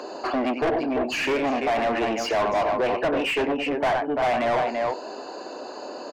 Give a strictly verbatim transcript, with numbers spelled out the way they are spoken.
com desenvolvimento chega no painel gerencial da web, também chega no painel